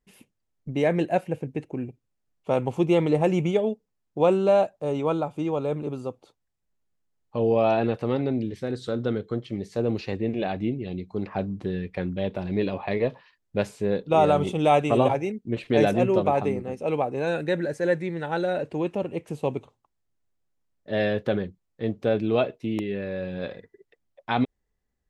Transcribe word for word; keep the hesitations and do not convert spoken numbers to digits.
بيعمل قفله في البيت كله. فالمفروض يعمل ايه؟ هل يبيعه ولا آه، يولع فيه ولا يعمل ايه بالظبط؟ هو انا اتمنى ان اللي سأل السؤال ده ما يكونش من الساده المشاهدين اللي قاعدين، يعني يكون حد كان بايت على ميل او حاجه. بس لا لا، مش من يعني اللي قاعدين، اللي طالما قاعدين مش من اللي قاعدين، هيسألوا طب الحمد بعدين، لله. هيسألوا بعدين. انا جايب الأسئلة دي من على تويتر اكس سابقا. آه تمام. انت دلوقتي آه